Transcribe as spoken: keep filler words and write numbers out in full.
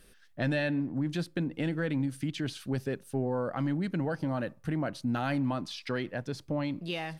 And then we've just been integrating new features with it for, I mean, we've been working on it pretty much nine months straight at this point. Yeah.